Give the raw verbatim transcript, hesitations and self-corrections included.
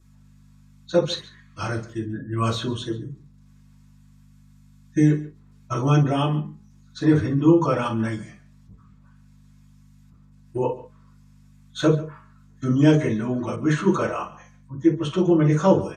सबसे, भारत के निवासियों से भी, कि भगवान राम सिर्फ हिंदुओं का राम नहीं है, वो सब दुनिया के लोगों का, विश्व का राम है। उनकी पुस्तकों में लिखा हुआ है।